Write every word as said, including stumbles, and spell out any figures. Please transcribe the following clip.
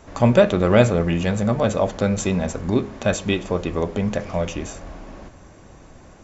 Compared to the rest of the region Singapore is often seen as A good test bed for developing technologies